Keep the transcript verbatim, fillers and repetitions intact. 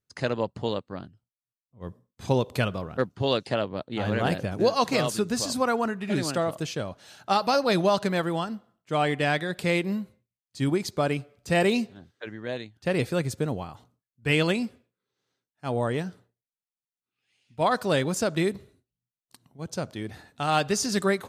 kettlebell pull-up run. Or pull-up kettlebell run. Or pull-up kettlebell. Yeah, I like that. Well, okay, so this is what I wanted to do to start off the show. Uh, by the way, welcome, everyone. Draw your dagger. Caden, two weeks, buddy. Teddy. Yeah, gotta be ready. Teddy, I feel like it's been a while. Bailey, how are you? Barclay, what's up, dude? What's up, dude? Uh, this is a great